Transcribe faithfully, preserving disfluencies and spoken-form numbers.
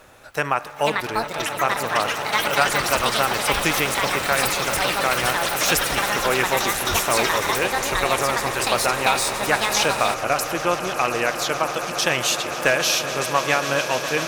Temat Odry jest bardzo ważny. Razem zarządzamy co tydzień, spotykając się na spotkaniach wszystkich wojewodów z całej Odry. Przeprowadzane są też badania, jak trzeba raz w tygodniu, ale jak trzeba to i częściej. Też rozmawiamy o tym,